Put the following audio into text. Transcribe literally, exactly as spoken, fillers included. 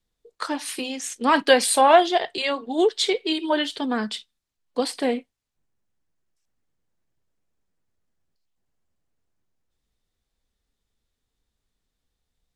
Nunca fiz. Não, então é soja, iogurte e molho de tomate. Gostei.